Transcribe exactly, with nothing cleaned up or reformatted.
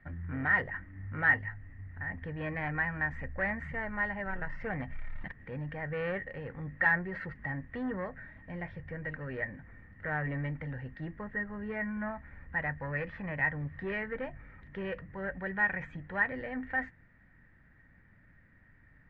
mala, mala, ¿ah? Que viene además en una secuencia de malas evaluaciones. Tiene que haber eh, un cambio sustantivo en la gestión del gobierno, probablemente en los equipos de gobierno, para poder generar un quiebre que vuelva a resituar el énfasis